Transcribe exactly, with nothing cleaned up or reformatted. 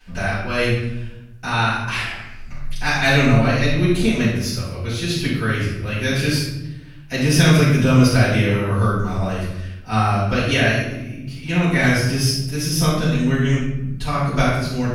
that way. Uh, I, I don't know. I, I we can't make this stuff up. It's just too crazy. Like that's just it just sounds like the dumbest idea I've ever heard in my life. Uh, but yeah, you know, guys, just this is something, and we're going to talk about this more